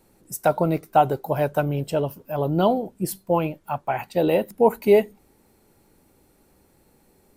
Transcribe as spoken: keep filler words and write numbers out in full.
está conectada corretamente, ela, ela não expõe a parte elétrica, porque